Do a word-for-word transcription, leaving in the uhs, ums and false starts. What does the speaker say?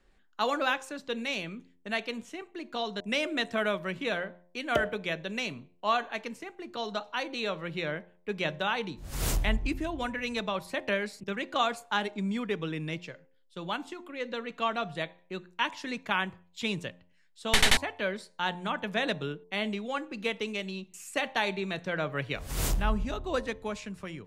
I want to access the name, then I can simply call the name method over here in order to get the name. Or I can simply call the I D over here to get the I D. And if you're wondering about setters, the records are immutable in nature. So once you create the record object, you actually can't change it. So the setters are not available and you won't be getting any set I D method over here. Now here goes a question for you.